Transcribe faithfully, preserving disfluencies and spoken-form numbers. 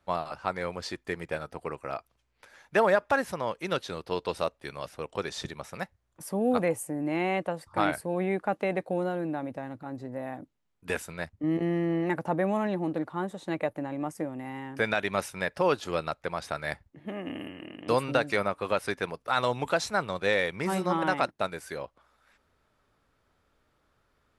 まあ、羽をむしってみたいなところから。でもやっぱりその命の尊さっていうのはそこで知りますね。あ、そうですね。確かにはい。そういう過程でこうなるんだみたいな感じで。ですね。うーん、なんか食べ物に本当に感謝しなきゃってなりますよね。ってなりますね。当時はなってましたね。うーん、どんだそう。けお腹が空いても、あの、昔なので、はい水飲めなはい。かったんですよ。